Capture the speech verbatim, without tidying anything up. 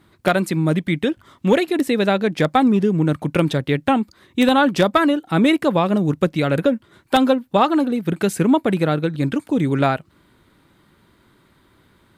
Currency மதிப்பீட்டில் முறைகேடு செய்வதாக ஜப்பான் மீது முன்னர் குற்றம் சாட்டிய ட்ரம்ப், இதனால் ஜப்பானில் அமெரிக்க வாகன உற்பத்தியாளர்கள் தங்கள் வாகனங்களை விற்க சிரமப்படுகிறார்கள் என்றும் கூறியுள்ளார்.